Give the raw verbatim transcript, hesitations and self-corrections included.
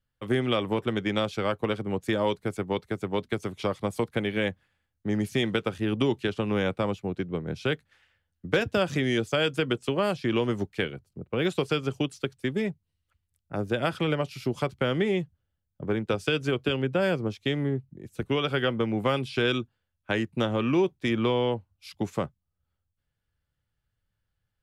חייבים להלוות למדינה שרק הולכת ומוציאה עוד כסף ועוד כסף ועוד כסף, כשההכנסות כנראה ממיסים בטח ירדו, כי יש לנו האטה משמעותית במשק, בטח אם היא עושה את זה בצורה שהיא לא מבוקרת. זאת אומרת, ברגע שאתה עושה את זה חוץ תקציבי, אז זה אחלה למשהו שהוא חד פעמי, אבל אם תעשה את זה יותר מדי, אז משקיעים יסתכלו עליך גם במובן של ההתנהלות היא לא שקופה.